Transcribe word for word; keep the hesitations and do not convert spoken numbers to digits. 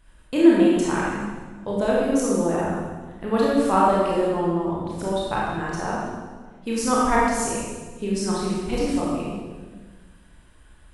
In the meantime, although he was a lawyer, and whatever Father Gillenormand thought about the matter, he was not practising, he was not even pettifogging.